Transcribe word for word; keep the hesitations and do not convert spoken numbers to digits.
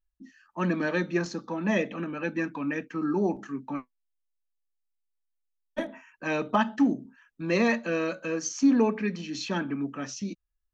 On aimerait bien se connaître, on aimerait bien connaître l'autre, euh, pas tout. Mais euh, euh, si l'autre dit « je suis en démocratie »,